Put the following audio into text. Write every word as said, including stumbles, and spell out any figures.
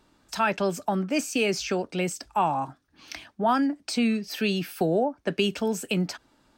Titles on this year's shortlist are One, Two, Three, Four, The Beatles in Time.